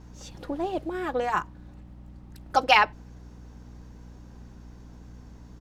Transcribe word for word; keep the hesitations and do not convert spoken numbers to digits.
เชี่ยทุเรศมากเลยอะกับแก๊บ